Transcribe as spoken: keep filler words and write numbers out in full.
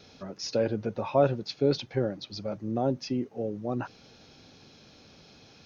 stated that the height of its first appearance was about ninety or one